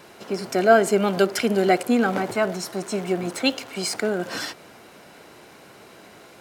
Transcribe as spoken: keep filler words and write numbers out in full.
Tout à l'heure, les éléments de doctrine de la C N I L en matière de dispositifs biométriques, puisque